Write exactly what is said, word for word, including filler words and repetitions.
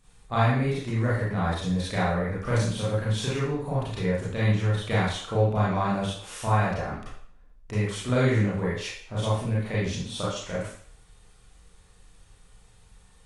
I immediately recognized in this gallery the presence of a considerable quantity of the dangerous gas called by miners fire damp, the explosion of which has often occasioned such dreadful